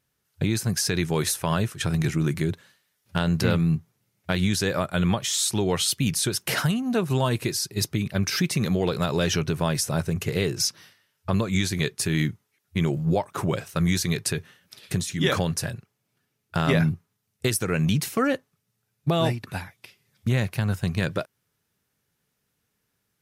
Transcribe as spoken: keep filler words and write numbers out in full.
I use, I think, Siri Voice five, which I think is really good. And mm. um, I use it at a much slower speed. So it's kind of like it's it's being, I'm treating it more like that leisure device that I think it is. I'm not using it to, you know, work with. I'm using it to consume yeah. content. Um, yeah. Is there a need for it? Well, laid back. Yeah, kind of thing, yeah. But